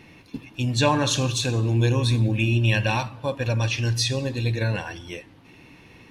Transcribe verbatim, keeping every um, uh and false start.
In zona sorsero numerosi mulini ad acqua per la macinazione delle granaglie.